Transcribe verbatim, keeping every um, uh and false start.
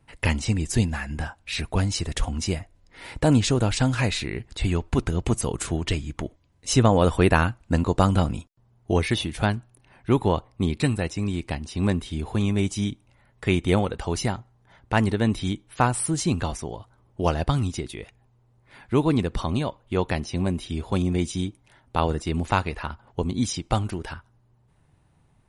感情里最难的是关系的重建，当你受到伤害时，却又不得不走出这一步。希望我的回答能够帮到你。我是许川，如果你正在经历感情问题、婚姻危机，可以点我的头像，把你的问题发私信告诉我，我来帮你解决。如果你的朋友有感情问题、婚姻危机，把我的节目发给他，我们一起帮助他。